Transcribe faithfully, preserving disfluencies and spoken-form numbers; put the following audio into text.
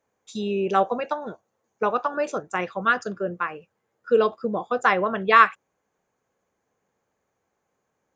ทีเราก็ไม่ต้องเราก็ต้องไม่สนใจเขามากจนเกินไปคือเราคือหมอเข้าใจว่ามันยาก